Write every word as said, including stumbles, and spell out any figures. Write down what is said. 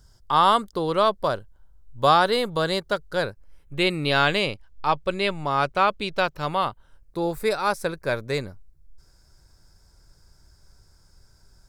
आमतौरा पर बाह्रें ब'रें तक्कर दे ञ्याणे अपने माता-पिता थमां तोह्‌फे हासल करदे न।